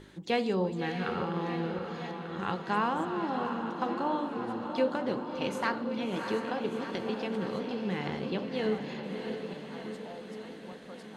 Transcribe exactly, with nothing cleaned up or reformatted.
Cho dù mà họ họ có không có chưa có được thẻ xanh hay là chưa có được quốc tịch đi chăng nữa, nhưng mà giống như